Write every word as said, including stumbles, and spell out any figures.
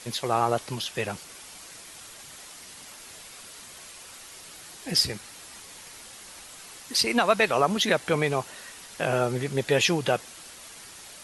insola l'atmosfera. Eh sì. Sì, no, vabbè, no, la musica più o meno eh, mi, mi è piaciuta.